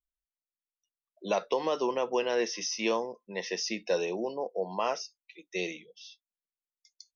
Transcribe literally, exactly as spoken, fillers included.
La toma de una buena decisión necesita de uno o más criterios.